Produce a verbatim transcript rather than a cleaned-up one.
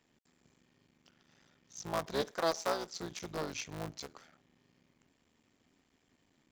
смотреть красавицу и чудовище мультик